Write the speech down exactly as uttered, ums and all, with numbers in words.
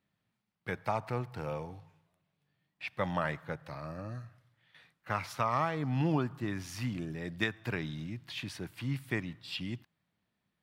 pe tatăl tău și pe maică ta, ca să ai multe zile de trăit și să fii fericit